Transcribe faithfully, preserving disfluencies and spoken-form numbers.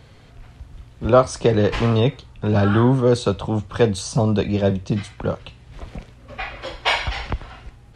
Lorsqu'elle est unique, la louve se trouve près du centre de gravité du bloc.